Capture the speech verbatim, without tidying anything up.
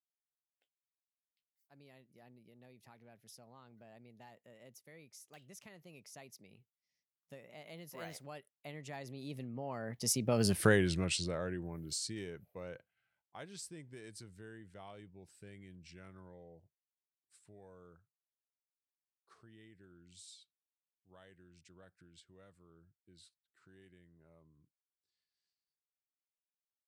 I mean, I, I know you've talked about it for so long, but I mean that uh, it's very like this kind of thing excites me. The, and it's, right. and it's what energized me even more to see Beau is Afraid as much as I already wanted to see it. But I just think that it's a very valuable thing in general for creators, writers, directors, whoever is creating um,